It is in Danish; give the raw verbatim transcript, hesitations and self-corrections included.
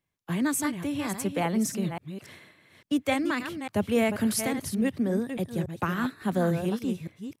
Og han har sagt det her til Berlingske. I Danmark, der bliver jeg konstant mødt med, at jeg bare har været heldig.